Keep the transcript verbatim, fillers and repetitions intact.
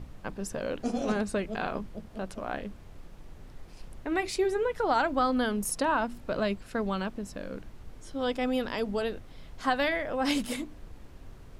episode. And I was like, oh, that's why. And, like, she was in, like, a lot of well-known stuff, but, like, for one episode. So, like, I mean, I wouldn't... Heather, like...